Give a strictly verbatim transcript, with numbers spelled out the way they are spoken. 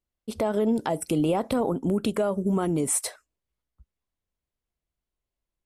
sich darin als gelehrter und mutiger Humanist.